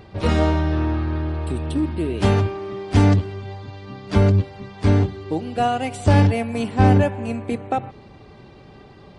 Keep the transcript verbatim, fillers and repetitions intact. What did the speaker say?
Cucude unggal reksa demi harap ngimpi pap